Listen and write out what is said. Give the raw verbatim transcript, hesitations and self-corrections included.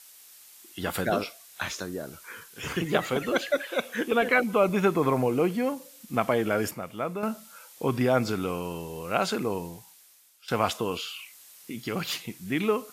Για φέτος. Α, στα διάλογα. Για φέτος. Και να κάνει το αντίθετο δρομολόγιο, να πάει δηλαδή στην Ατλάντα, ο Ντιάντζελο Ράσελ, ο σεβαστός ή και όχι Ντίλο,